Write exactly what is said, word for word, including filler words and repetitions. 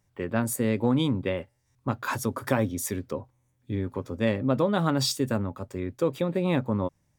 で男性ごにんで、まあ、家族会議するということで、まあ、どんな話してたのかというと、基本的にはこの